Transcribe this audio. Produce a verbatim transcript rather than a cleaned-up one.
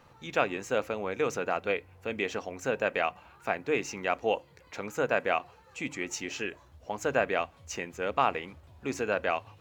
依照颜色分为六色大队，分别是红色代表反对性压迫，橙色代表拒绝歧视，黄色代表谴责霸凌，绿色代表